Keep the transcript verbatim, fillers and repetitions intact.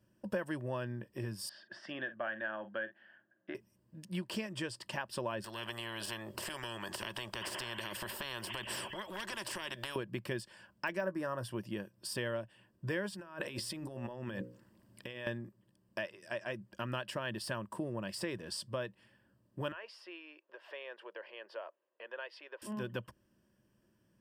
hope everyone has seen it by now, but it, you can't just capsulize eleven years in two moments. I think that's standout for fans, but we're, we're going to try to do it because I got to be honest with you, Sarah, there's not a single moment, and I, I, I'm not trying to sound cool when I say this, but when I see the fans with their hands up, and then I see the mm. the, the